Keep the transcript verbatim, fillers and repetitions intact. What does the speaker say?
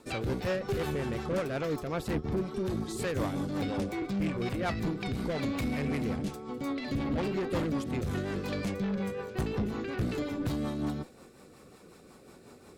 zaudete M Mko laurogeita hamasei puntu zeroan edo bilboiria puntu com helbidean. Ongi etorri guztiok.